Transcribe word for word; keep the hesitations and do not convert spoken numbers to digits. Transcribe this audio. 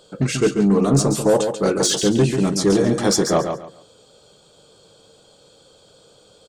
und schritten nur langsam fort, weil es ständig finanzielle Engpässe gab.